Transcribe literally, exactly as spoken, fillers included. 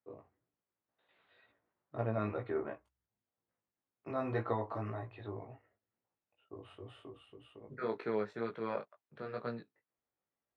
あれなんだけどね。なんでかわかんないけど。そうそうそうそうそう。どう、今日は仕事はどんな感じ？